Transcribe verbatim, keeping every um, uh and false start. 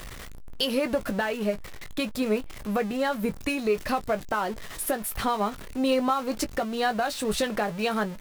ਇਹ ਦੁਖਦਾਈ ਹੈ ਕਿ ਕਿਵੇਂ ਵੱਡੀਆਂ ਵਿੱਤੀ ਲੇਖਾ ਪੜਤਾਲ ਸੰਸਥਾਵਾਂ ਨਿਯਮਾਂ ਵਿੱਚ ਕਮੀਆਂ ਦਾ ਸ਼ੋਸ਼ਣ ਕਰਦੀਆਂ ਹਨ।